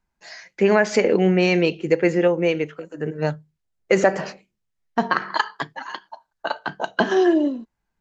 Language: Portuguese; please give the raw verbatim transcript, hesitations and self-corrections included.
Tem uma, ce- um meme que depois virou meme por causa da novela. Exatamente.